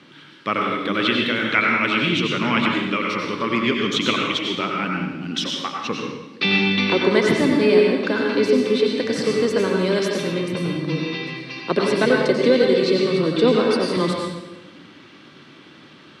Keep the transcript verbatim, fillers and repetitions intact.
perquè la gent que encara no l'hagi vist o que no hagi pogut veure sobretot el vídeo, doncs sí que la pugui escoltar en so. El Comerç també educa és un projecte que surt des de la Unió d'Establiments de Montbui. El principal objectiu era dirigir-nos als joves, als nous